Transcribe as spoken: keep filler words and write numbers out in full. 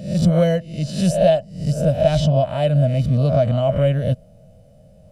just wear it. It's just that it's the fashionable item that makes me look like an operator.